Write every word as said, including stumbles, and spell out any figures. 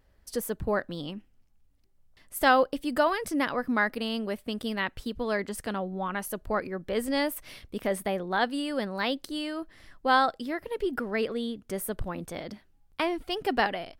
to support me. So if you go into network marketing with thinking that people are just going to want to support your business because they love you and like you, well, you're going to be greatly disappointed. And think about it.